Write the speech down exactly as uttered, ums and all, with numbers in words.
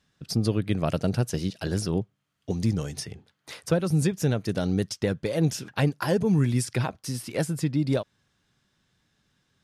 siebzehn zurückgehen, war das dann tatsächlich alle so um die neunzehn. zwanzig siebzehn habt ihr dann mit der Band ein Album-Release gehabt. Das ist die erste C D, die ihr